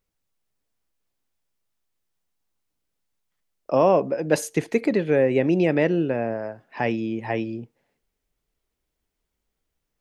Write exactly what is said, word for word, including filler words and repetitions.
اه ب- بس تفتكر يمين يامال آه، هي هي